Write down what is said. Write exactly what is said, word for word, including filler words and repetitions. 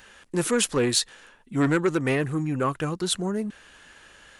In the first place, you remember the man whom you knocked out this morning?